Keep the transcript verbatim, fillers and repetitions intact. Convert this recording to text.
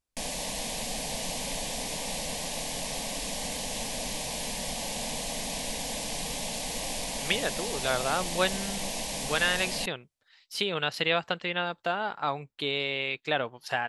Mira tú, la verdad, buen, buena elección. Sí, una serie bastante bien adaptada, aunque, claro, o sea,